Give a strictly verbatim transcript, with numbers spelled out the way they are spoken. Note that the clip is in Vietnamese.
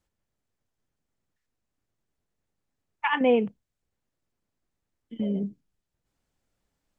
Các anh em. Ừ.